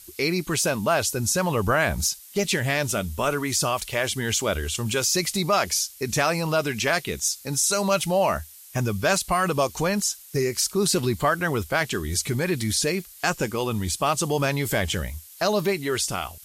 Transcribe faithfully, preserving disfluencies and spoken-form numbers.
eighty percent less than similar brands. Get your hands on buttery soft cashmere sweaters from just sixty bucks, Italian leather jackets, and so much more. And the best part about Quince, they exclusively partner with factories committed to safe, ethical, and responsible manufacturing. Elevate your style